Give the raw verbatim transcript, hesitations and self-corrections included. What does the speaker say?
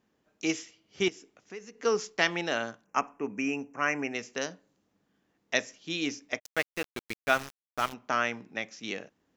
Is his physical stamina up to being Prime Minister, as he is expected to become sometime next year?